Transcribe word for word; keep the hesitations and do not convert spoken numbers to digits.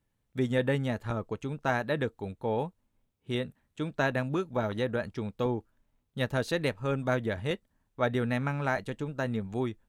Vì nhờ đây nhà thờ của chúng ta đã được củng cố. Hiện, chúng ta đang bước vào giai đoạn trùng tu. Nhà thờ sẽ đẹp hơn bao giờ hết, và điều này mang lại cho chúng ta niềm vui